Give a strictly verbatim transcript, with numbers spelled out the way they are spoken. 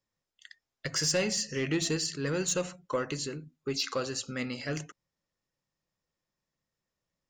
Exercise reduces levels of cortisol, which causes many health problems.